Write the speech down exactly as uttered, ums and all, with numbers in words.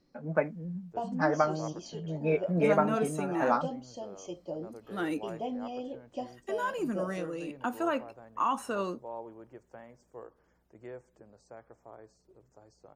cũng phải hay băng nghe nghe băng nursing that. Like, and not even really. I feel like also. We would give thanks for the gift and the sacrifice of thy son.